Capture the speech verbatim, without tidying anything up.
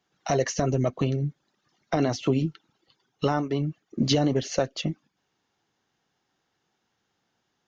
Alexander McQueen, Anna Sui, Lanvin, Gianni Versace.